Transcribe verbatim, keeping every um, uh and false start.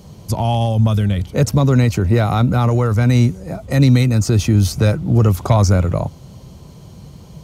It's all Mother Nature. It's Mother Nature, yeah. I'm not aware of any, any maintenance issues that would have caused that at all.